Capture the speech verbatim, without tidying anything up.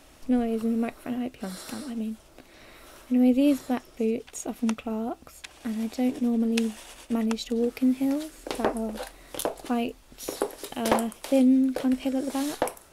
noise in the microphone. I hope you understand what I mean. Anyway, these black boots are from Clarks, and I don't normally manage to walk in heels that are quite uh, thin kind of heel at the back.